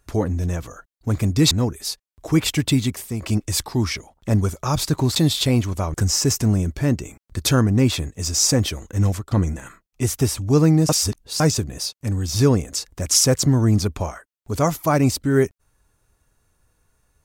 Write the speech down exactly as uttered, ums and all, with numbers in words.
important than ever. When conditions notice, quick strategic thinking is crucial. And with obstacles change without consistently impending, determination is essential in overcoming them. It's this willingness, decisiveness, and resilience that sets Marines apart. With our fighting spirit,